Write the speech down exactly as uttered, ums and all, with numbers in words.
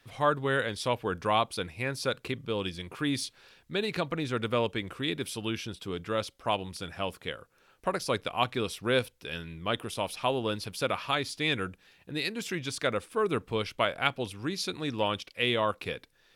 hardware and software drops and handset capabilities increase, many companies are developing creative solutions to address problems in healthcare. Products like the Oculus Rift and Microsoft's HoloLens have set a high standard, and the industry just got a further push by Apple's recently launched A R Kit.